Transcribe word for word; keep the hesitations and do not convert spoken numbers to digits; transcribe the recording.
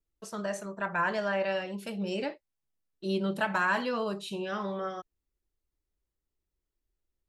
situação dessa no trabalho, ela era enfermeira, e no trabalho tinha uma